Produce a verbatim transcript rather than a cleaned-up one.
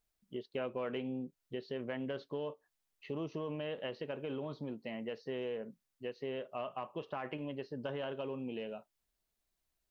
जिसके अकॉर्डिंग जैसे वेंडर्स को शुरू शुरू में ऐसे करके लोन्स मिलते हैं, जैसे जैसे आ, आपको स्टार्टिंग में जैसे दस हजार का लोन मिलेगा,